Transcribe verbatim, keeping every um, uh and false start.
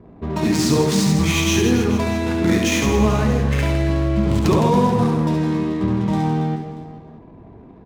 Ти зовсім щиро відчуваєш вдома.